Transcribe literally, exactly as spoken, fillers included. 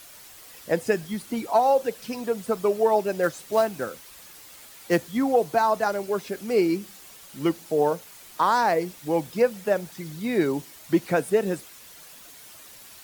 and said, you see all the kingdoms of the world in their splendor. If you will bow down and worship me, Luke four, I will give them to you because it has